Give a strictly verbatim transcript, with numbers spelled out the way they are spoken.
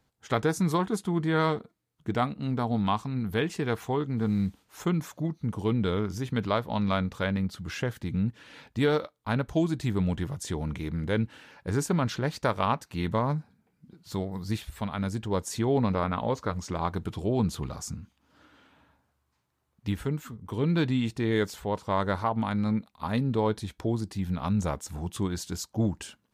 Stattdessen solltest du dir Gedanken darum machen, welche der folgenden fünf guten Gründe, sich mit Live-Online-Training zu beschäftigen, dir eine positive Motivation geben. Denn es ist immer ein schlechter Ratgeber, so sich von einer Situation oder einer Ausgangslage bedrohen zu lassen. Die fünf Gründe, die ich dir jetzt vortrage, haben einen eindeutig positiven Ansatz. Wozu ist es gut?